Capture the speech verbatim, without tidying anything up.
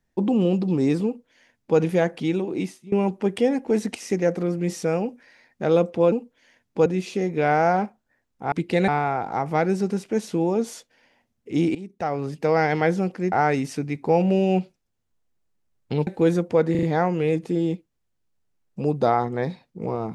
todo mundo mesmo pode ver aquilo e se uma pequena coisa que seria a transmissão, ela pode, pode chegar a, pequena, a, a várias outras pessoas e, e tal. Então é mais uma crítica a isso, de como uma coisa pode realmente mudar, né? Uma,